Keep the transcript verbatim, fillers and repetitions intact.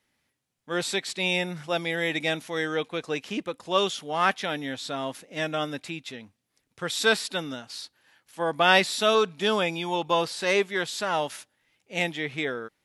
Verse sixteen, let me read it again for you real quickly. Keep a close watch on yourself and on the teaching. Persist in this, for by so doing you will both save yourself and your hearer.